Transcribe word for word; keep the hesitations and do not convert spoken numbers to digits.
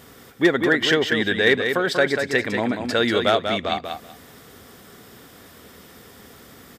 We have a great show for you today, but first I get to take a moment and tell you about Bebop.